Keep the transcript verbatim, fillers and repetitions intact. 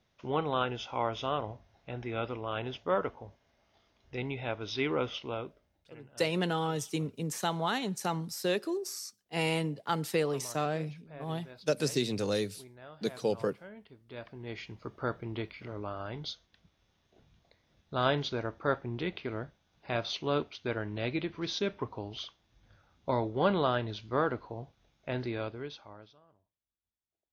one line is horizontal and the other line is vertical. Then you have a zero slope. Demonised in, in some way, in some circles, and unfairly so. Right? That decision to leave we now have the corporate an alternative definition for perpendicular lines. Lines that are perpendicular have slopes that are negative reciprocals, or one line is vertical and the other is horizontal.